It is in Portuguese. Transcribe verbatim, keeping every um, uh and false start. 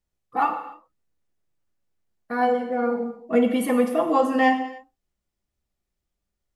Qual? Ah, legal. One Piece é muito famoso, né?